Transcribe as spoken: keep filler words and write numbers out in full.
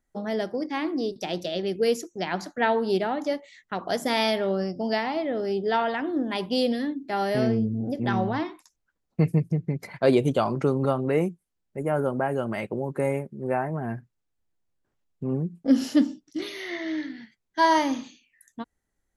hay là cuối tháng gì chạy chạy về quê xúc gạo xúc rau gì đó, chứ học ở xa rồi con gái rồi lo lắng này kia nữa, trời Ừ, ơi nhức ừ. đầu quá. Ở vậy thì chọn trường gần đi, để cho gần ba gần mẹ cũng ok, con gái mà. Ừ. Ai,